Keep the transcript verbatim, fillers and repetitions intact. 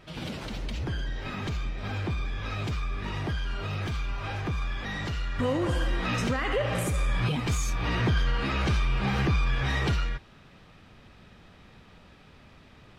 Both dragons? Yes.